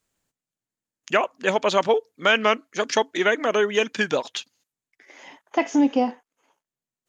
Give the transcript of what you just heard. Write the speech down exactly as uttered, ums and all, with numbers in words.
Ja, det hoppas jag på. Men, men, chop, chop, iväg med dig och hjälp Hubert. Tack så mycket.